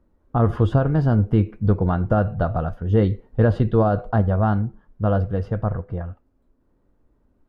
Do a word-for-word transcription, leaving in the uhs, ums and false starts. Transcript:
El fossar més antic documentat de Palafrugell era situat a llevant de l'església parroquial.